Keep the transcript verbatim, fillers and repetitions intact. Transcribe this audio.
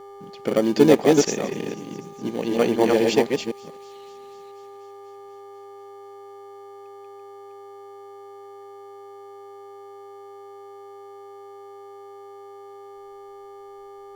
Tu peux pas m'étonner, quoi. C'est... Ils vont, ils vont, ils vont vérifier.